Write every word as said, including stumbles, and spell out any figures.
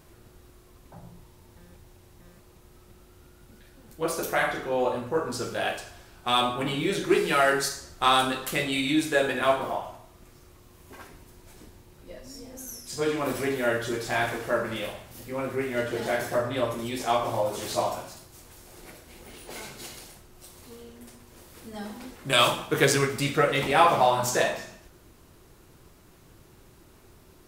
What's the practical importance of that? Um, when you use Grignards, um, can you use them in alcohol? Yes. Yes. Suppose you want a Grignard to attack a carbonyl. If you want a Grignard to attack a carbonyl, can you use alcohol as your solvent? No. No, because it would deprotonate the alcohol instead.